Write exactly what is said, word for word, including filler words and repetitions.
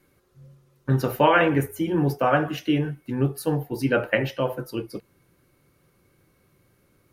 Unser vorrangiges Ziel muss darin bestehen, die Nutzung fossiler Brennstoffe zurückzudrängen.